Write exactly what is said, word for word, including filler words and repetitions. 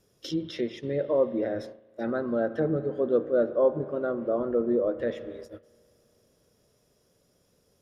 کی چشمه آبی است و من مرتب نوک خود را پر از آب می‌کنم و آن را روی آتش می‌ریزم.